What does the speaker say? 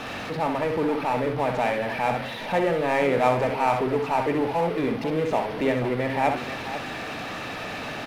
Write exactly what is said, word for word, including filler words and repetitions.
ที่ทำให้คุณลูกค้าไม่พอใจนะครับถ้ายังไงเราจะพาคุณลูกค้าไปดูห้องอื่นที่มีสองเตียงดีไหมครับ